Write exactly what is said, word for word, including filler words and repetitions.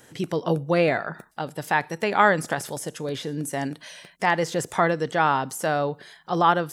people aware of the fact that they are in stressful situations, and that is just part of the job. So a lot of